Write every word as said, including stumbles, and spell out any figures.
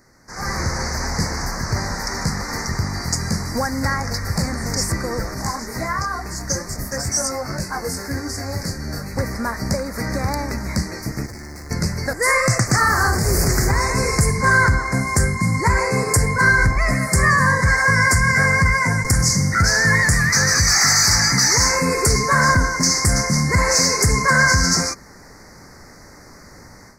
One night in Frisco, on the outskirts of Frisco, I was cruising with my favorite gang. The they call me Lady Bob, Lady Bob is alive. Lady Bob, Lady Bob.